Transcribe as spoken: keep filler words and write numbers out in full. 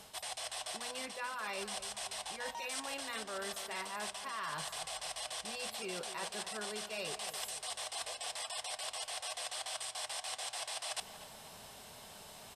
when you die, your family members that have passed meet you at the pearly gates.